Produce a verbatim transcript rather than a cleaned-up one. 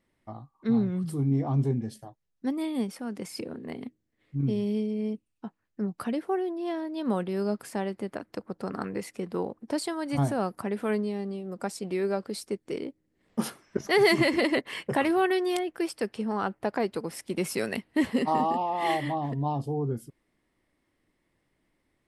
あ、うん、はい、普通うん。に安全でした。まあね、そうですよね。うん。ええあ、でもカリフォルニアにも留学されてたってことなんですけど、私も実はい。はカリフォルニアに昔留学してて、ですか。カリフォルニア行く人基本あったかいとこ好きですよね。ああ、まあまあ、そうです。